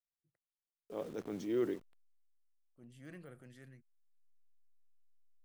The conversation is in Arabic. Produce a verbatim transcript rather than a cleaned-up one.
اه ده كونجيورينج. كونجيورنج ولا كونجيرنج؟